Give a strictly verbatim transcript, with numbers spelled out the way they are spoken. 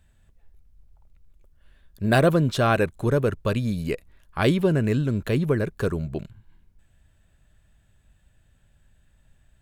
நறவஞ்சாரற் குறவர் பரீஇய ஐவன நெல்லுங் கைவளர் கரும்பும்